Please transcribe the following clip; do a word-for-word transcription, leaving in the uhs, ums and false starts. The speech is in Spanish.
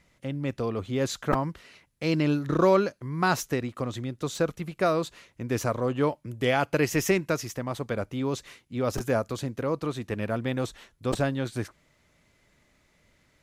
en metodología Scrum en el rol máster y conocimientos certificados en desarrollo de A trescientos sesenta, sistemas operativos y bases de datos, entre otros, y tener al menos dos años de